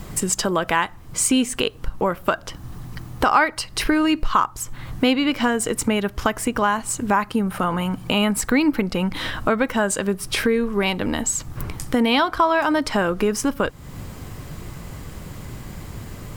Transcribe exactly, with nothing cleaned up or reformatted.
is to look at seascape or foot. The art truly pops, maybe because it's made of plexiglass, vacuum foaming, and screen printing, or because of its true randomness. The nail color on the toe gives the foot